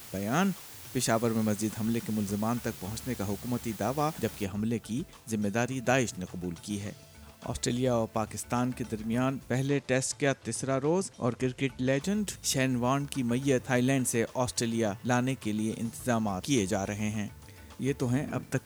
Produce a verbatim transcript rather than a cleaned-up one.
बयान। पेशावर में मस्जिद हमले के मुल्ज़िमान तक पहुंचने का हुकूमती दावा, जबकि हमले की जिम्मेदारी दाइश ने कबूल की है। ऑस्ट्रेलिया और पाकिस्तान के दरमियान पहले टेस्ट का तीसरा रोज और क्रिकेट लेजेंड शेन वॉर्न की मैयत थाईलैंड से ऑस्ट्रेलिया लाने के लिए इंतजाम किए जा रहे हैं। ये तो हैं अब तक